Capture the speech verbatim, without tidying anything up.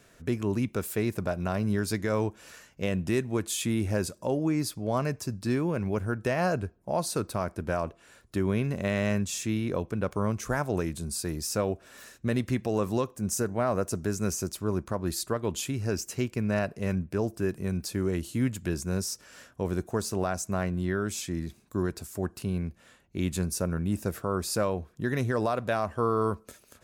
big leap of faith about nine years ago and did what she has always wanted to do and what her dad also talked about doing, and she opened up her own travel agency. So many people have looked and said, wow, that's a business that's really probably struggled. She has taken that and built it into a huge business. Over the course of the last nine years, she grew it to fourteen agents underneath of her. So you're going to hear a lot about her